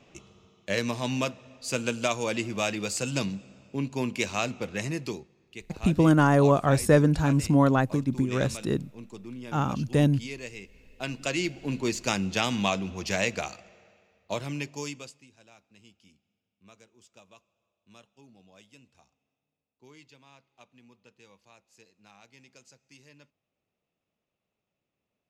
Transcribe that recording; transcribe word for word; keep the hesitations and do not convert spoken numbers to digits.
ऐ मोहम्मद सल्लल्लाहु अलैहि वसल्लम, उनको उनके हाल पर रहने दो. People in Iowa are seven times more likely to be arrested um, than. अनकरीब उनको इसका अंजाम मालूम हो जाएगा. और हमने कोई बस्ती हलाक नहीं की मगर उसका वक्त मरकूम व मुअय्यन था. कोई जमात अपनी मुद्दत वफात से न आगे निकल सकती है न